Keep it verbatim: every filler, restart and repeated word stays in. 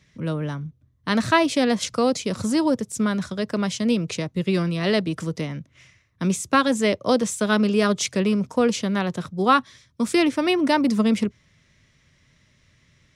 לעולם. ההנחה היא של השקעות שיחזירו את עצמן אחרי כמה שנים, כשהפריון יעלה בעקבותיהן. המספר הזה, עוד עשרה מיליארד שקלים כל שנה לתחבורה, מופיע לפעמים גם בדברים של